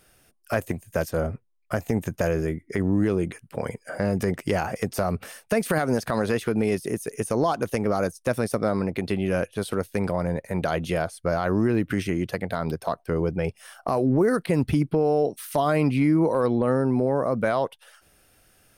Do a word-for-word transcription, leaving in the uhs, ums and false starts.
I think that that's a, I think that that is a, a really good point. And I think, yeah, it's, um, thanks for having this conversation with me. It's, it's, it's a lot to think about. It's definitely something I'm going to continue to just sort of think on and, and digest, but I really appreciate you taking time to talk through it with me. Uh, where can people find you or learn more about